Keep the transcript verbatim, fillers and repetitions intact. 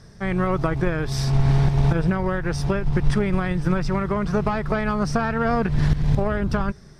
Main road like this, there's nowhere to split between lanes unless you want to go into the bike lane on the side of the road or into